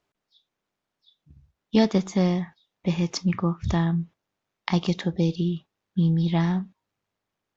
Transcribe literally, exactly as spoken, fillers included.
یادته بهت میگفتم اگه تو بری میمیرم؟